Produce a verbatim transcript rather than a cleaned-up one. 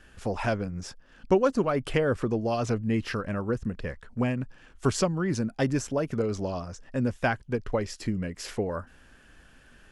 Full heavens. But what do I care for the laws of nature and arithmetic when, for some reason, I dislike those laws and the fact that twice two makes four?